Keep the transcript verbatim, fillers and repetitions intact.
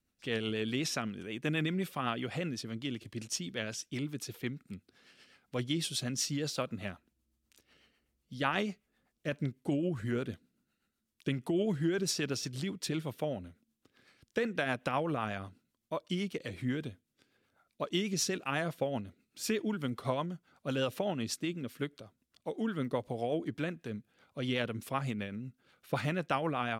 skal læse sammen i dag. Den er nemlig fra Johannes evangelie kapitel ti, vers elleve til femten, hvor Jesus han siger sådan her. Jeg er den gode hyrde. Den gode hyrde sætter sit liv til for fårene. Den, der er daglejer og ikke er hyrde, og ikke selv ejer fårene, ser ulven komme og lader fårene i stikken og flygter. Og ulven går på rov iblandt dem og jager dem fra hinanden, for han er daglejer